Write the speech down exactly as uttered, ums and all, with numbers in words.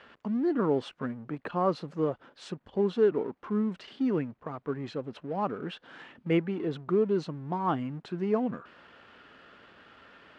a mineral spring because of the supposed or proved healing properties of its waters may be as good as a mine to the owner.